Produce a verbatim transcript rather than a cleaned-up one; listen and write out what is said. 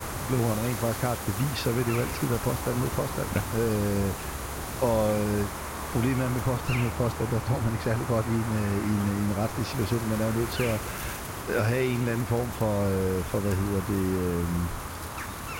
Blåhånd rent faktisk har et bevis, så vil det jo altid være påstand mod påstand. Ja. Øh, og problemet er med påstand mod påstand, der får man ikke særlig godt i en, i en, i en retslig situation. Man er jo nødt til at, at have en eller anden form for, øh, for hvad hedder det, øh,